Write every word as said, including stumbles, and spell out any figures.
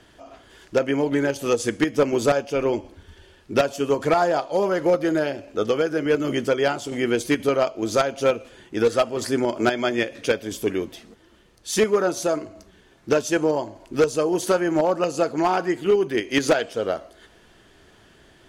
Da bi mogli nešto da se pitam u Zaječaru, da ću do kraja ove godine da dovedem jednog italijanskog investitora u Zaječar i da zaposlimo najmanje četiristo ljudi. Siguran sam da ćemo da zaustavimo odlazak mladih ljudi iz Zaječara.